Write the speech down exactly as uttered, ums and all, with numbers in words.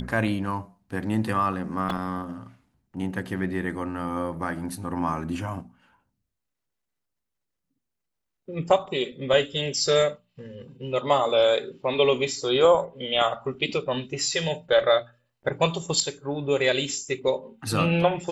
carino, per niente male, ma niente a che vedere con eh, Vikings normale, diciamo. Infatti, Vikings, mh, normale, quando l'ho visto io mi ha colpito tantissimo per, per quanto fosse crudo, realistico, Esatto, non